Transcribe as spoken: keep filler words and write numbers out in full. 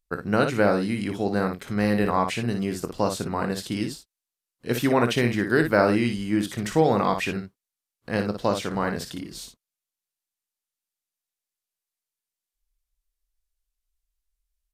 For nudge value, you hold down Command and Option and use the plus and minus keys. If you want to change your grid value, you use Control and Option and the plus or minus keys.